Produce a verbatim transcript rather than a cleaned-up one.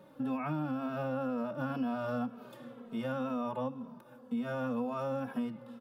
دعاءنا يا رب يا واحد